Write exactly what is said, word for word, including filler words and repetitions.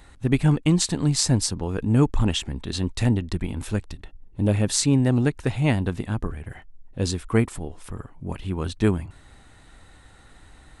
they become instantly sensible that no punishment is intended to be inflicted, and I have seen them lick the hand of the operator, as if grateful for what he was doing.